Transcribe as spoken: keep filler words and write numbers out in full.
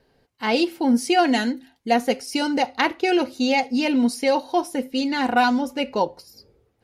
Ahí funcionan la sección de arqueología y el Museo Josefina Ramos de Cox.